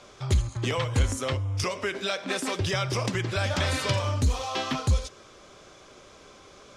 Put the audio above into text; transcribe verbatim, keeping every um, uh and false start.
Yo, yes, so drop it like this, so girl, drop it like this, so.